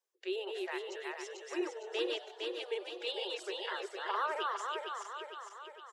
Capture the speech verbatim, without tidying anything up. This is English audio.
being factors. We made being our bodies.